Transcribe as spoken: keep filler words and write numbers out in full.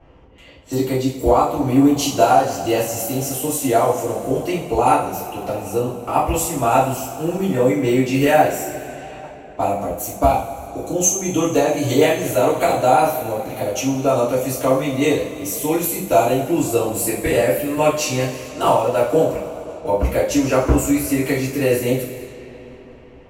Cerca de quatro mil entidades de assistência social foram contempladas, totalizando aproximados um milhão e meio de reais. Para participar, o consumidor deve realizar o cadastro no aplicativo da Nota Fiscal Mineira e solicitar a inclusão do C P F no Notinha na hora da compra. O aplicativo já possui cerca de trezentos